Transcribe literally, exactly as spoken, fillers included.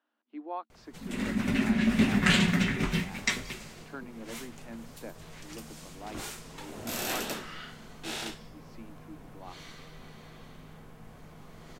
He walked six or seven miles, turning at every ten steps to look at the light and the which could be seen through the block.